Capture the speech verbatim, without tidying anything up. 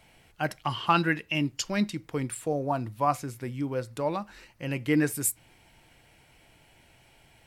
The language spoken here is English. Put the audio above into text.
at one hundred twenty point four one versus the U S dollar, and again as this